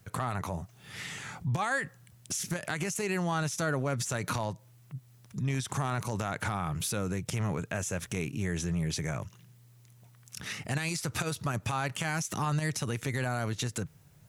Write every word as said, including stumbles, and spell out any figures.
Chronicle. Bart, I guess they didn't want to start a website called news chronicle dot com, so they came up with S F Gate years and years ago. And I used to post my podcast on there till they figured out I was just a